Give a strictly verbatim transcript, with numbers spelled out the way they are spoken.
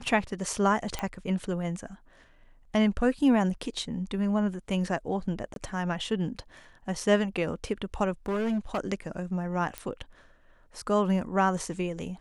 contracted a slight attack of influenza, and in poking around the kitchen, doing one of the things I oughtn't at the time I shouldn't, a servant girl tipped a pot of boiling pot liquor over my right foot, scalding it rather severely,